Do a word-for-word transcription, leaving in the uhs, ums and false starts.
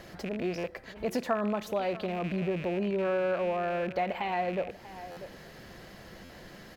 to the music. It's a term much like, you know, Be the Believer or Deadhead.